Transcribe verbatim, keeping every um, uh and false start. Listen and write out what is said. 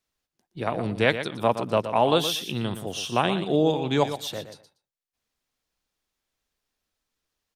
Hja ûntdekt wat dat alles yn in folslein oar ljocht set.